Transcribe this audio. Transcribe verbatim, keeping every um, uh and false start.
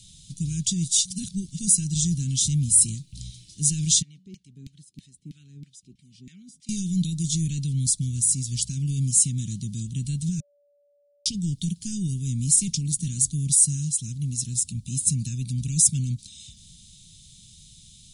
Kovačević, dakle, to sadržaj današnje emisije. Završen je peti Beogradski festival evropske književnosti i ovom događaju redovno smo vas izveštavali u emisijama Radio Beograda dva. Prošlog utorka u ovoj emisiji čuli ste razgovor sa slavnim izraelskim piscem Davidom Grossmanom.